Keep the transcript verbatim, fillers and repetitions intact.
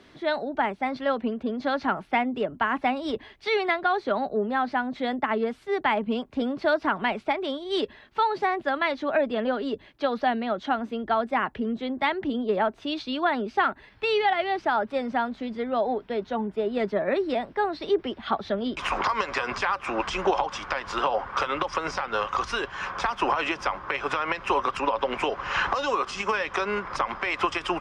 圈五百三十六坪停车场三点八三亿，至于南高雄武庙商圈大约四百坪停车场卖三点一亿，凤山则卖出二点六亿。就算没有创新高价，平均单坪也要七十一万以上。地越来越少，建商趋之若鹜，对仲介业者而言更是一笔好生意。他们可能家族经过好几代之后，可能都分散了，可是家族还有一些长辈会在那边做一个主导动作，而如果有机会跟长辈做接触。